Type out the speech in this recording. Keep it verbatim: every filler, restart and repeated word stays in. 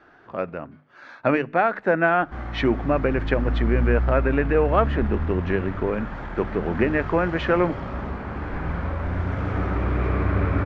האדם. המרפאה הקטנה שהוקמה ב-אלף תשע מאות שבעים ואחת על ידי הוריו של דוקטור ג'רי כהן, דוקטור אוגניה כהן ושלום